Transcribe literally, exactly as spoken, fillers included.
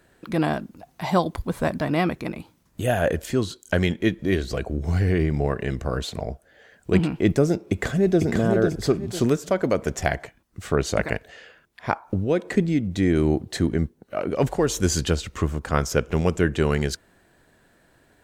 going to help with that dynamic any. Yeah, it feels, I mean, it is like way more impersonal. Like mm-hmm. it doesn't, it kind of doesn't matter. Doesn't, so, doesn't. so let's talk about the tech for a second. Okay. How, what could you do to, of course, this is just a proof of concept, and what they're doing is